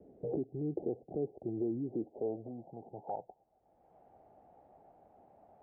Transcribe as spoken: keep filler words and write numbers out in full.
Techniques of testing are used for these mechanisms.